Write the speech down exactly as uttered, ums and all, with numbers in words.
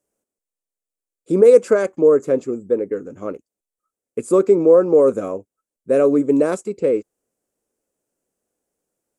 He may attract more attention with vinegar than honey. It's looking more and more, though, that it'll leave a nasty taste